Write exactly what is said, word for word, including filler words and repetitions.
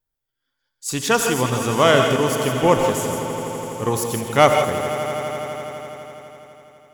Сейчас его называют русским Борхесом, русским Кафкой.